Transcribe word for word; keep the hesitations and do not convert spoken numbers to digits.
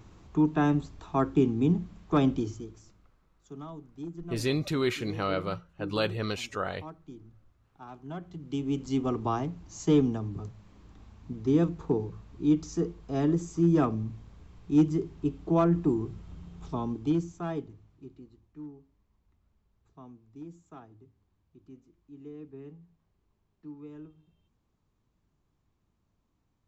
two times thirteen mean twenty-six. So now these His intuition, however, had led him astray. Are not divisible by same number. Therefore, its L C M is equal to, from this side it is two, from this side it is eleven, twelve,